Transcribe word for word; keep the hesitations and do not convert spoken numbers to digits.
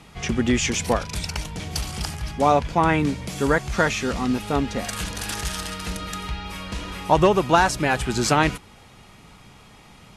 to produce your sparks, while applying direct pressure on the thumbtack. Although the blast match was designed